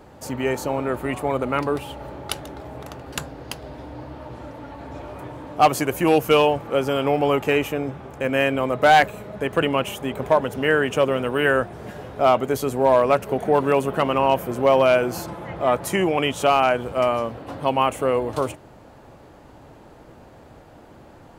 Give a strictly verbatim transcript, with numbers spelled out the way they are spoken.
C B A cylinder for each one of the members. Obviously the fuel fill is in a normal location, and then on the back, they pretty much, the compartments mirror each other in the rear, uh, but this is where our electrical cord reels are coming off, as well as uh, two on each side, uh, Helmatro Hurst.